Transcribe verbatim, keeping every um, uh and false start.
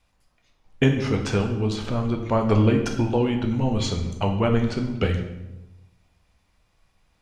Infratil was founded by the late Lloyd Morrison, a Wellington Bing.